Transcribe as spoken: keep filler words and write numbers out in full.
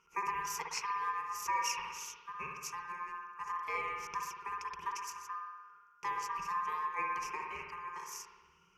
There is